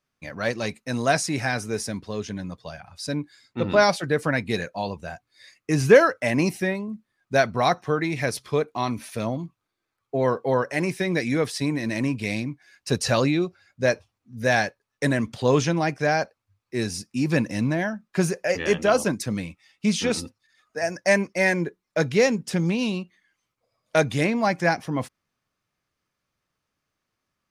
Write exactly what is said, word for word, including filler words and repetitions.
it, right? Like, unless he has this implosion in the playoffs, and the mm-hmm. playoffs are different. I get it. All of that. Is there anything that Brock Purdy has put on film or, or anything that you have seen in any game to tell you that, that an implosion like that is even in there? Cause it, yeah, it doesn't no. to me. He's just, mm-hmm. and, and, and again, to me, a game like that from a